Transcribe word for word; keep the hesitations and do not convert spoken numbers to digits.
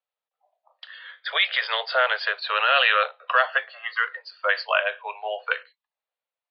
Tweak is an alternative to an earlier graphic user interface layer called Morphic.